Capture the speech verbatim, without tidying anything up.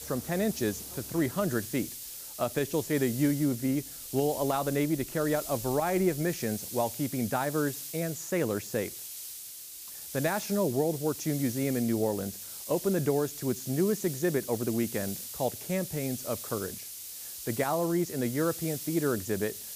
from ten inches to three hundred feet. Officials say the U U V will allow the Navy to carry out a variety of missions while keeping divers and sailors safe. The National World War Two Museum in New Orleans opened the doors to its newest exhibit over the weekend called Campaigns of Courage. The galleries in the European Theater exhibit